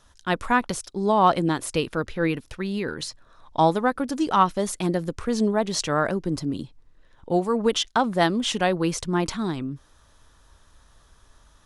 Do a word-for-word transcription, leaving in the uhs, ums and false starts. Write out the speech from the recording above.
I practiced law in that state for a period of three years. All the records of the office and of the prison register are open to me. Over which of them should I waste my time?